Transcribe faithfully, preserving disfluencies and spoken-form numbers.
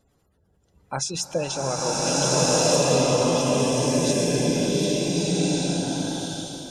Assisteix a les reunions de la Junta de Directors de l'empresa.